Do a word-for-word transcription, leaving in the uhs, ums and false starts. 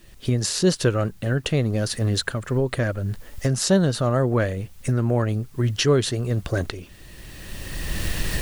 He insisted on entertaining us in his comfortable cabin, and sent us on our way in the morning rejoicing in plenty.